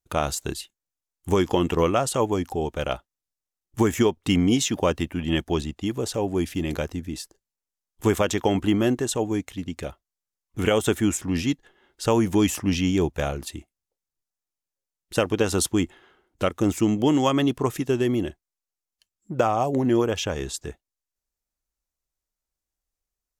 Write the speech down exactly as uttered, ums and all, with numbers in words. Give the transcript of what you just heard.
ca astăzi. Voi controla sau voi coopera? Voi fi optimist și cu atitudine pozitivă sau voi fi negativist? Voi face complimente sau voi critica? Vreau să fiu slujit sau îi voi sluji eu pe alții? S-ar putea să spui, dar când sunt bun, oamenii profită de mine. Da, uneori așa este.